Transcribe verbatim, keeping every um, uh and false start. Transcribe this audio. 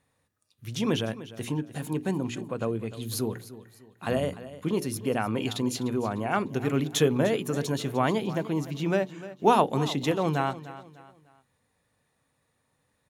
Widzimy, że te filmy pewnie będą się układały w jakiś wzór, ale później coś zbieramy, jeszcze nic się nie wyłania, dopiero liczymy i to zaczyna się wyłaniać i na koniec widzimy, wow, one się dzielą na